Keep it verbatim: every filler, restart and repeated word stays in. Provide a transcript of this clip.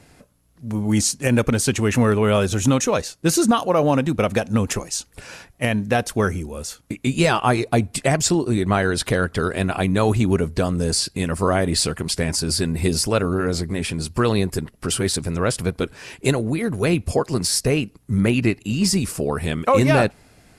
we end up in a situation where we realize there's no choice. This is not what I want to do, but I've got no choice. And that's where he was. Yeah, I, I absolutely admire his character, and I know he would have done this in a variety of circumstances, and his letter of resignation is brilliant and persuasive and the rest of it. But in a weird way, Portland State made it easy for him oh, in yeah. that